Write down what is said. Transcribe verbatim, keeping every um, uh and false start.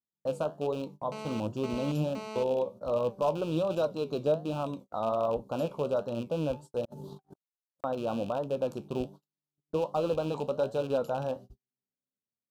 ऐसा कोई ऑप्शन मौजूद नहीं है। तो प्रॉब्लम ये हो जाती है कि जब भी हम कनेक्ट हो जाते हैं इंटरनेट से या मोबाइल डाटा के थ्रू, तो अगले बंदे को पता चल जाता है